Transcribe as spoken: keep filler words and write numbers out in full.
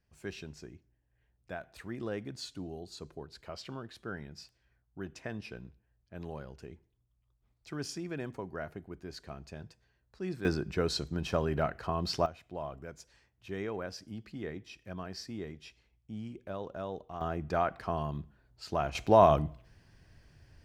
efficiency, that three-legged stool supports customer experience, retention, and loyalty. To receive an infographic with this content, please visit joseph michelli dot com slash blog. That's J O S E P H M I C H E L L I dot com slash blog.